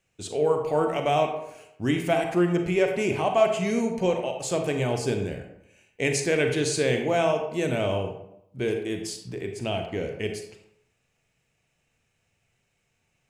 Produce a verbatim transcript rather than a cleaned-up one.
or part about refactoring the P F D. How about you put something else in there instead of just saying, well, you know, that it's it's not good. It's